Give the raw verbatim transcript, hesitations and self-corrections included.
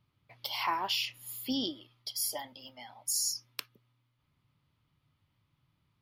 a cash fee to send emails.